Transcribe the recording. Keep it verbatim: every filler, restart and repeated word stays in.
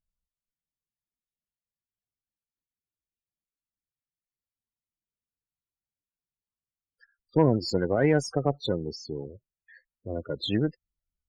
そうなんですよね。バイアスかかっちゃうんですよ。まあ、なんか自分、